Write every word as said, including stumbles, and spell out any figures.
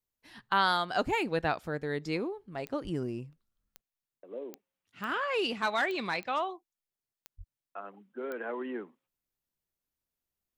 Um, okay, without further ado, Michael Ealy. Hello. Hi, how are you, Michael? I'm good. How are you?